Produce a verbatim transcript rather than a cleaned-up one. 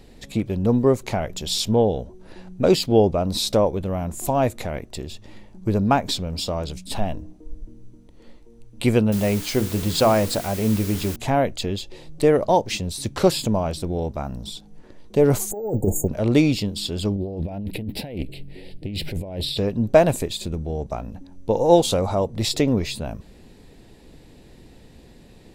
to keep the number of characters small. Most warbands start with around five characters, with a maximum size of ten. Given the nature of the desire to add individual characters, there are options to customise the warbands. There are four different allegiances a warband can take. These provide certain benefits to the warband, but also help distinguish them.